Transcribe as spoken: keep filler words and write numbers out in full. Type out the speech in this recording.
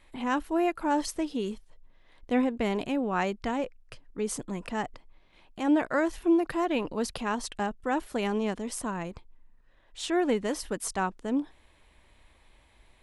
Halfway across the heath, there had been a wide dike recently cut, and the earth from the cutting was cast up roughly on the other side. Surely this would stop them.